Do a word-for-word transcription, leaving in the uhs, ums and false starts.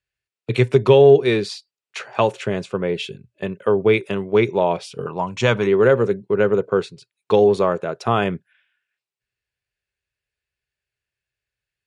Like if the goal is tr- health transformation and or weight and weight loss or longevity or whatever the whatever the person's goals are at that time,